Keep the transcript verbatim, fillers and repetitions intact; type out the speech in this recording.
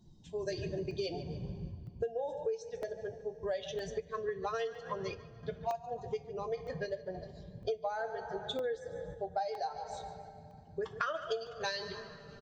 before they even begin. The North West Development Corporation has become reliant on the Department of Economic Development, Environment and Tourism for bailouts, without any planned